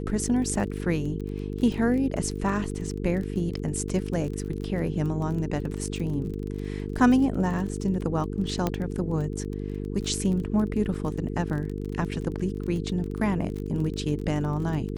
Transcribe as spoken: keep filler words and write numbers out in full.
prisoner set free, he hurried as fast as bare feet and stiff legs would carry him along the bed of the stream, coming at last into the welcome shelter of the woods, which seemed more beautiful than ever after the bleak region of granite in which he had been all night.